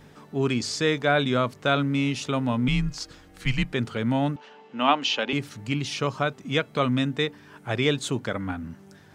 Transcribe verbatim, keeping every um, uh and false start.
אורי סגל, יואב תלמי, שלמה מינץ, Philippe Entremont, Noam Sharif, Gil Shohat y actualmente Ariel Zuckerman.